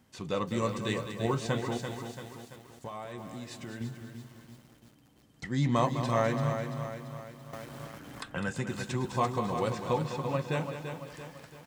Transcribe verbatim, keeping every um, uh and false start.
So that'll be on today at four Central, five Eastern, three Mountain Time, and I think it's two o'clock on the West Coast, something like that.